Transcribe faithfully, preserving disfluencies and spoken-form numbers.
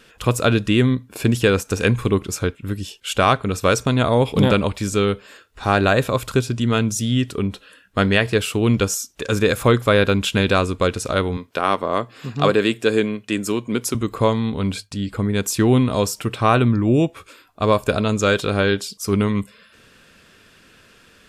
Trotz alledem finde ich ja, dass das Endprodukt ist halt wirklich stark und das weiß man ja auch. Und ja. dann auch diese paar Live-Auftritte, die man sieht und man merkt ja schon, dass, also der Erfolg war ja dann schnell da, sobald das Album da war. Mhm. Aber der Weg dahin, den so mitzubekommen und die Kombination aus totalem Lob, aber auf der anderen Seite halt so einem